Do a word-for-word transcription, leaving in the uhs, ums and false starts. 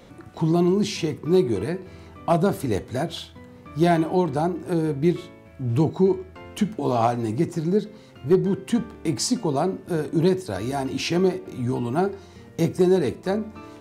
Kullanılış şekline göre ada flepler, yani oradan bir doku tüp ola haline getirilir ve bu tüp eksik olan üretra yani işeme yoluna eklenerekten